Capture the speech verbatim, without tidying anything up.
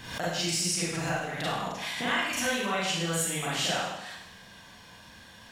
a Juicy Scoop with Heather McDonald. Now I can tell you why you should be listening to my show.